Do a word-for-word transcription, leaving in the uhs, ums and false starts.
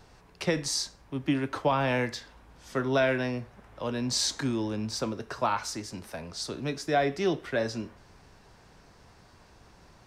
kids would be required for learning on in school in some of the classes and things. So it makes the ideal present